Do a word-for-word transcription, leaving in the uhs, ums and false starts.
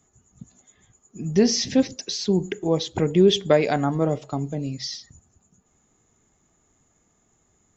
This fifth suit was produced by a number of companies.